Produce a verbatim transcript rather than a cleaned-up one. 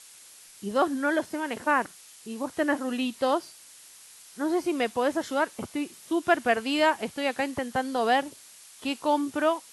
Y dos, no lo sé manejar. Y vos tenés rulitos. No sé si me podés ayudar. Estoy súper perdida. Estoy acá intentando ver qué compro